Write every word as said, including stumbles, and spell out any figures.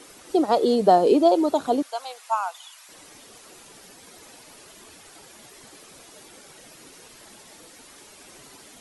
أنتِ معاه إيه ده؟ إيه ده المتخلف ده ما ينفعش.